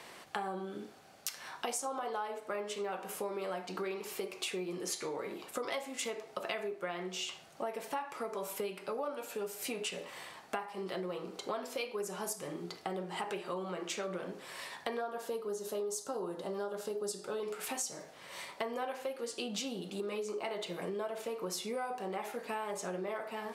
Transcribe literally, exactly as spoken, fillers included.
Um, I saw my life branching out before me like the green fig tree in the story. From every tip of every branch, like a fat purple fig, a wonderful future beckoned and winked. One fig was a husband and a happy home and children. Another fig was a famous poet, and another fig was a brilliant professor. And another fig was E G, the amazing editor, and another fig was Europe and Africa and South America.